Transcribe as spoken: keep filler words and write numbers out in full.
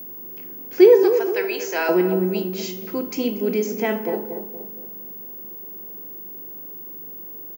Please look for Theresa when you reach Puti Buddhist Temple.